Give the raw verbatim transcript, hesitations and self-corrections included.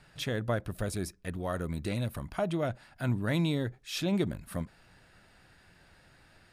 chaired by Professors Eduardo Medina from Padua and Rainier Schlingerman from